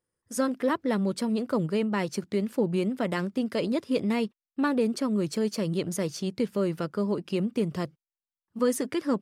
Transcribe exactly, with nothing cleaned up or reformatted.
John Club là một trong những cổng game bài trực tuyến phổ biến và đáng tin cậy nhất hiện nay, mang đến cho người chơi trải nghiệm giải trí tuyệt vời và cơ hội kiếm tiền thật. Với sự kết hợp